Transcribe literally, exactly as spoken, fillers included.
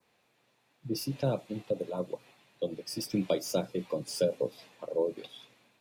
Visita a Punta del Agua, donde existe un paisaje con cerros, arroyos.